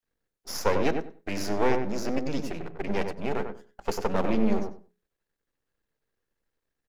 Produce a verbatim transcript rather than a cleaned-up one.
Совет призывает незамедлительно принять меры к восстановлению